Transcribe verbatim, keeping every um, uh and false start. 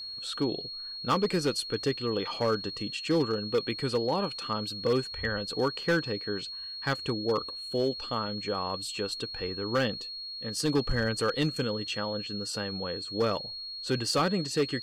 school. Not because it's particularly hard to teach children, but because a lot of times both parents or caretakers have to work full-time jobs just to pay the rent. And single parents are infinitely challenged in the same way as well. So deciding to take your